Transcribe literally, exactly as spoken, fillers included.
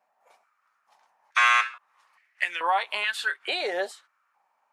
And the right answer is